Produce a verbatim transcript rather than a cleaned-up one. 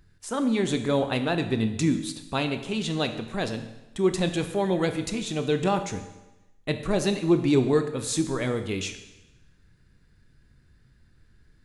Some years ago, I might have been induced, by an occasion like the present, to attempt a formal refutation of their doctrine. At present, it would be a work of supererogation.